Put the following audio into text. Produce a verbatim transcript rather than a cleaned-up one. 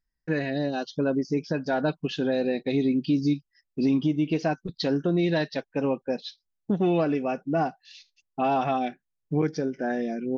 रहे हैं आजकल, अभी से एक साथ ज्यादा खुश रह रहे हैं, कहीं रिंकी जी, रिंकी दी के साथ कुछ चल तो नहीं रहा है चक्कर वक्कर वो वाली बात ना। हाँ हाँ, वो चलता है यार।